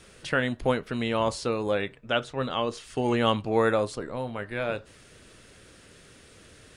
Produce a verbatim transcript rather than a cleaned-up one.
turning point for me also. Like, that's when I was fully on board. I was like, oh my God.